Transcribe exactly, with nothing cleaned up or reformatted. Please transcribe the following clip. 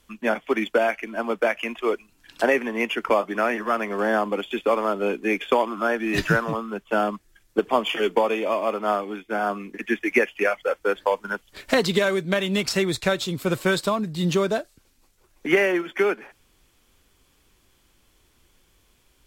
you know, footy's back and, and we're back into it. And even in the intra-club, you know, you're running around, but it's just, I don't know, the, the excitement, maybe the adrenaline that um, that pumps through your body. I, I don't know. It was um, it just it gets to you after that first five minutes. How'd you go with Matty Nicks? He was coaching for the first time. Did you enjoy that? Yeah, it was good.